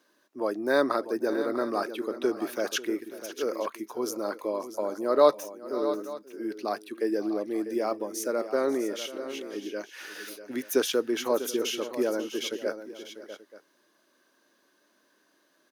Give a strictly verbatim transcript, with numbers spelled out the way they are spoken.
vagy nem, hát egyelőre nem látjuk a többi fecskék, akik hoznák a, a nyarat, őt látjuk egyedül a médiában szerepelni, és egyre viccesebb és harciasabb kijelentéseket.